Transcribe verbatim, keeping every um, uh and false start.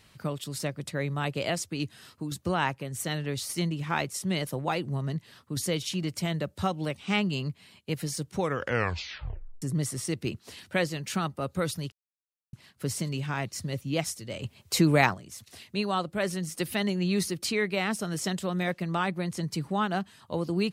Agricultural Secretary Micah Espy, who's black, and Senator Cindy Hyde-Smith, a white woman, who said she'd attend a public hanging if a supporter asked. This is Mississippi. President Trump uh, personally for Cindy Hyde-Smith yesterday, two rallies. Meanwhile, the president is defending the use of tear gas on the Central American migrants in Tijuana over the weekend.